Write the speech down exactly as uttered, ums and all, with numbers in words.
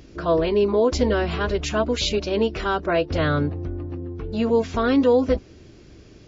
Call any more to know how to troubleshoot any car breakdown. You will find all the